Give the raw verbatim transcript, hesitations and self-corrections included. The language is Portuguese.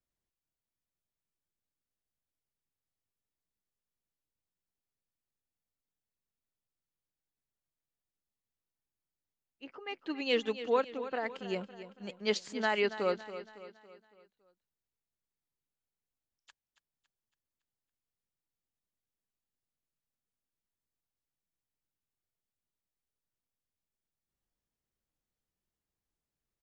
E como é que tu vinhas do Porto para aqui, ne- neste cenário todo?